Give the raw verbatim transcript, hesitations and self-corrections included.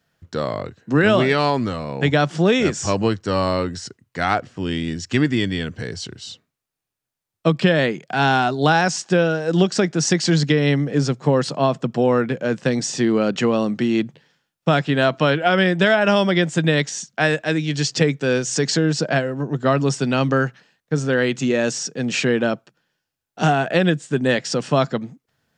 dog. Really? We all know they got fleas. Public dogs got fleas. Give me the Indiana Pacers. Okay. Uh, last, uh, it looks like the Sixers game is of course off the board uh, thanks to uh, Joel Embiid fucking up. But I mean, they're at home against the Knicks. I, I think you just take the Sixers at, regardless the number because of their A T S and straight up. Uh, and it's the Knicks, so fuck them.